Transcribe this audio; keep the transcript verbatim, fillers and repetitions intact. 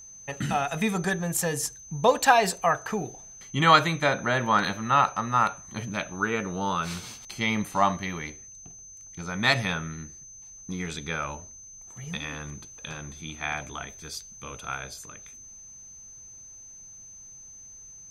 And, uh, Aviva Goodman says, bow ties are cool. You know, I think that red one, if I'm not, I'm not, that red one came from Pee-wee. Because I met him years ago. Really? And, and he had, like, just bow ties, like,